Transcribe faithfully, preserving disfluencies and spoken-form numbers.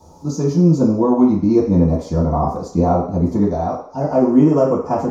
decisions, and where will you be at the end of next year in an office? Do you have, have you figured that out? I, I really like what Patrick